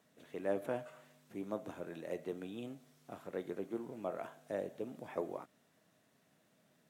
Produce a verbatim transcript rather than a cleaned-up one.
الخلافة في مظهر الآدميين، أخرج رجل ومرأة، آدم وحواء.